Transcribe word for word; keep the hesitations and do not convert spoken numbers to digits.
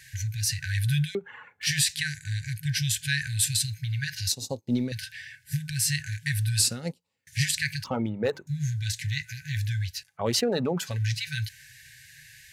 vous passez à F deux point deux, jusqu'à euh, à peu de choses près euh, soixante millimètres, à cent soixante millimètres, vous passez à F deux point cinq, jusqu'à quatre-vingts millimètres, où vous basculez à F deux point huit. Alors ici, on est donc sur un objectif